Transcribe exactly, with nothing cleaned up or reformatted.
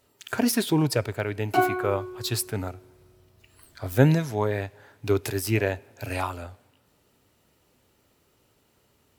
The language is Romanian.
Care este soluția pe care o identifică acest tânăr? Avem nevoie de o trezire reală.